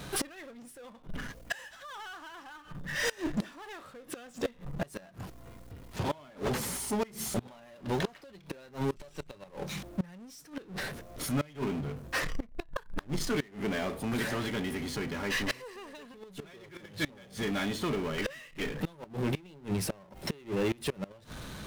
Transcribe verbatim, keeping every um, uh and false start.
ゼロよミスを黙れよこいつマジで。あいつおい遅いっす。お前僕がトイレ行ってる間も歌ってただろ。何しとる繋いどるんだよ何しとるえぐくない。こんだけ長時間離席しといて配信繋いでくれる人に対して何しとるわえぐっけ。なんか僕リビングにさテレビが YouTube 流